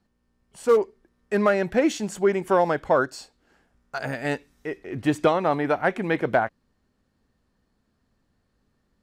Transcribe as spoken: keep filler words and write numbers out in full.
So in my impatience waiting for all my parts, and it, it just dawned on me that I can make a back